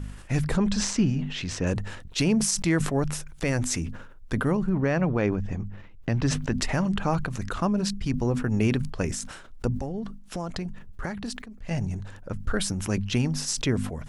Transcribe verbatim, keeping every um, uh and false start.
"I have come to see," she said, "James Steerforth's Fancy, the girl who ran away with him, and is the town talk of the commonest people of her native place, the bold, flaunting, practised companion of persons like James Steerforth.